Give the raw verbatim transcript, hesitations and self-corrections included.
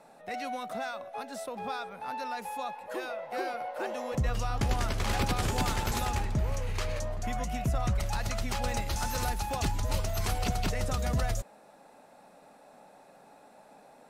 They just want clout. I'm just so poppin'. I'm just like fuck it. Yeah, yeah. I do whatever I want, whatever I want. I love it. People keep talking. I just keep winning. I'm just like fuck it. They talking racks.